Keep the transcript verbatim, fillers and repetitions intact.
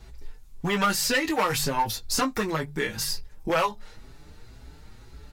We must say to ourselves something like this. Well,